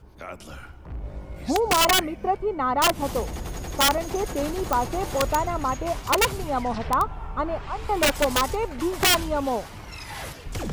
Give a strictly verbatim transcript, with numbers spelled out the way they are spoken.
હું મારા મિત્રથી નારાજ હતો કારણ કે તેની પાસે પોતાના માટે અલગ નિયમો હતા અને અન્ય લોકો માટે બીજા નિયમો.